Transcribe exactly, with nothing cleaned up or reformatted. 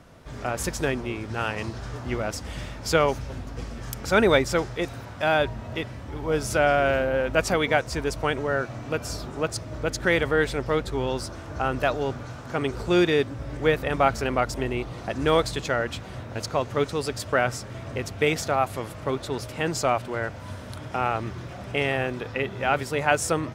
uh, six ninety-nine U S. So, so anyway, so it uh, it was uh, that's how we got to this point where let's let's let's create a version of Pro Tools um, that will come included with Mbox and Mbox Mini at no extra charge. It's called Pro Tools Express. It's based off of Pro Tools ten software, um, and it obviously has some